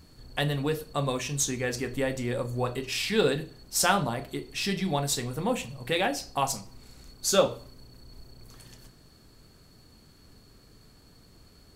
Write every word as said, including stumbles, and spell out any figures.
and then with emotion, so you guys get the idea of what it should sound like it, should you want to sing with emotion. Okay, guys? Awesome. So,